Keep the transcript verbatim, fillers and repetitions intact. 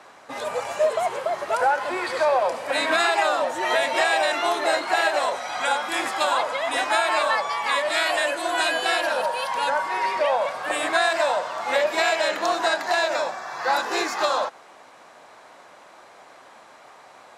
Francisco, primero, que quiere el mundo entero. Francisco, primero, que quiere el mundo entero. Francisco, primero, que quiere el mundo entero. Francisco.